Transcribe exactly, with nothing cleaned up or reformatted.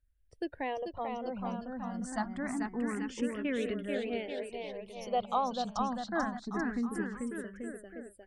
the crown upon her head, the scepter and orb she carried in her hand, so that all should take her to the princess.